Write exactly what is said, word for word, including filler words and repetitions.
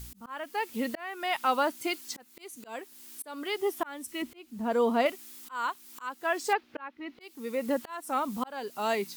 भारतक हृदय में अवस्थित छत्तीसगढ़ समृद्ध सांस्कृतिक धरोहर आ आकर्षक प्राकृतिक विविधता सँ भरल अछि।